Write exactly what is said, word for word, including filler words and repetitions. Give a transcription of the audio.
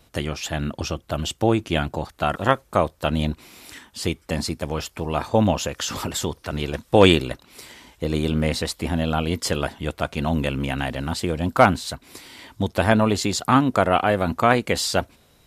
että jos hän osoittaa myös poikiaan kohtaan rakkautta, niin sitten siitä voisi tulla homoseksuaalisuutta niille pojille. Eli ilmeisesti hänellä oli itsellä jotakin ongelmia näiden asioiden kanssa. Mutta hän oli siis ankara aivan kaikessa.